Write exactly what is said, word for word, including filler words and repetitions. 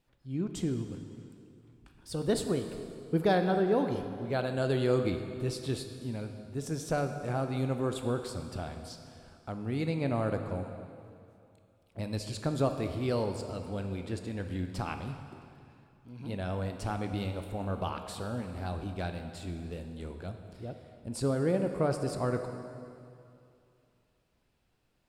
YouTube. So this week, we've got another yogi. We got another yogi. This just, you know, this is how, how the universe works sometimes. I'm reading an article, and this just comes off the heels of when we just interviewed Tommy, mm-hmm. you know, and Tommy being a former boxer and how he got into then yoga. Yep. And so I ran across this article.